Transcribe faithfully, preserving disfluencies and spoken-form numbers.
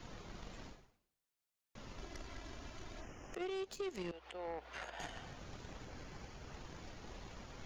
перейти в ютуб